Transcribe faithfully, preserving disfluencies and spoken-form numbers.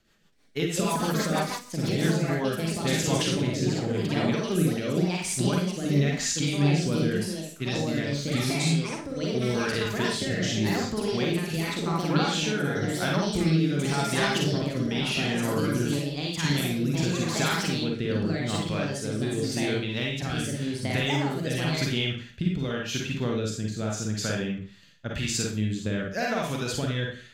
It offers us some years more dysfunctional pieces where we don't really know what the next scheme is, whether it is the next use or if it's actually wait. We're not sure. I don't believe that we have the actual information or there's too many leaks as to exactly what they are working on, but uh, we will see. I mean, anytime they announce a game, people are interested, people are listening, so that's an exciting a piece of news there. And off with this one here.